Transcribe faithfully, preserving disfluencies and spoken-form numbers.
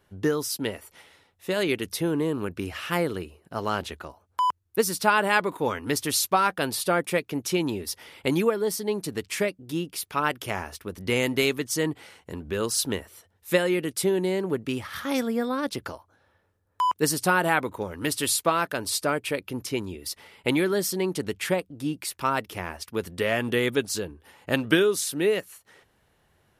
Bill Smith. Failure to tune in would be highly illogical. This is Todd Haberkorn, Mister Spock on Star Trek Continues, and you are listening to the Trek Geeks podcast with Dan Davidson and Bill Smith. Failure to tune in would be highly illogical. This is Todd Haberkorn, Mister Spock on Star Trek Continues, and you're listening to the Trek Geeks podcast with Dan Davidson and Bill Smith.